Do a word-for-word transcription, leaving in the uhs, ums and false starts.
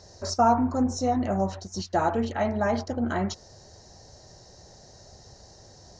Der Volkswagen-Konzern erhoffte sich dadurch einen leichteren Einstieg